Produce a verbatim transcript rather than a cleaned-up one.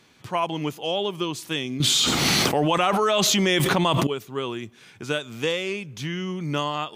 problem with all of those things, or whatever else you may have come up with, really, is that they do not